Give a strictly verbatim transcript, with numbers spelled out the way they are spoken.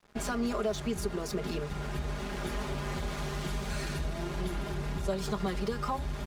Sammy, oder spielst du bloß mit ihm? Soll ich noch mal wiederkommen?